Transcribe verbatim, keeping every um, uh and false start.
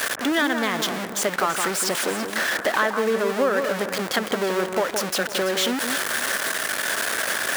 "Do not imagine," said Godfrey stiffly, "that I believe a word of the contemptible reports in circulation.